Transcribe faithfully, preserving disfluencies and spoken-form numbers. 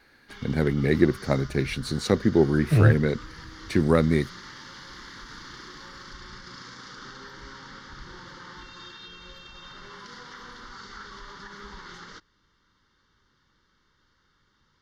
and having negative connotations. And some people reframe mm-hmm. it to run the